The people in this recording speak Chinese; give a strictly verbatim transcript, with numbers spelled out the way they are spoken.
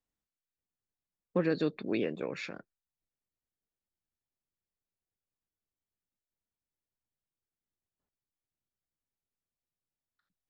或者就读研究生。